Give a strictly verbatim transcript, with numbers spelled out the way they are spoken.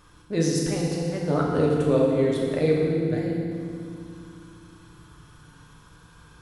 Missus Panton had not lived twelve years with Avery, but